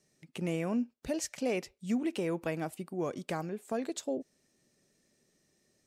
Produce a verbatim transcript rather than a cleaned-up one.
Gnaven, pelsklædt julegavebringerfigur i gammel folketro.